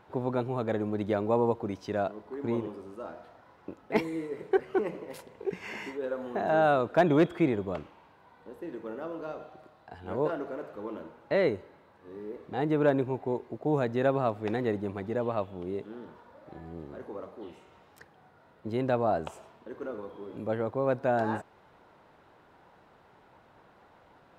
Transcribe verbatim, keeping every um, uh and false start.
kuvuga nk'uhagarariye umuryango waba bakurikira kuri kandi we twirirwana twirirwana nabo ngabo natandukana tukabonana eh nanjye bura ni nkuko uko uhagera bahavuye nanjye ari gihe mpagera bahavuye ariko barakuzi nge ndabazi ariko ntabwo bakuzi mbashaka kuba batanze